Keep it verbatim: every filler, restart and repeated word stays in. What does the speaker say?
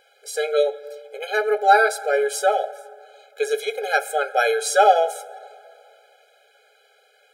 single, and you're having a blast by yourself. Because if you can have fun by yourself,